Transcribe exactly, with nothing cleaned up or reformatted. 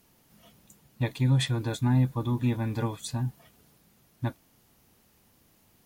"Jakiego się doznaje po długiej wędrówce, na